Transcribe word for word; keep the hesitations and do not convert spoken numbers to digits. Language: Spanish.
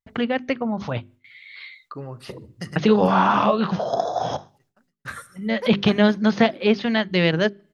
explicarte cómo fue. Como que. Así como, wow, no, es que no, no sé, es una, de verdad,